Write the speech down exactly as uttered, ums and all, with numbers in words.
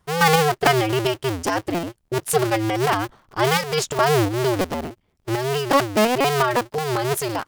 ಮನೆ ಹತ್ರ ನಡಿಬೇಕಿದ್ ಜಾತ್ರೆ, ಉತ್ಸವಗಳ್ನೆಲ್ಲ ಅನಿರ್ದಿಷ್ಟವಾಗ್ ಮುಂದೂಡಿದಾರೆ. ನಂಗೀಗ ಬೇರೇನ್ ಮಾಡಕ್ಕೂ ಮನ್ಸಿಲ್ಲ.